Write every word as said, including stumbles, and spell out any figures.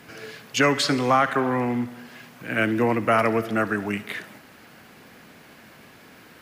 jokes in the locker room, and going to battle with them every week.